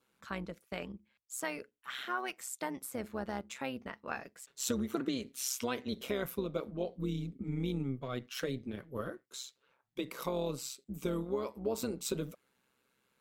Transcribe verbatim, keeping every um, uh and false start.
kind of thing. So how extensive were their trade networks? So we've got to be slightly careful about what we mean by trade networks, because there were, wasn't sort of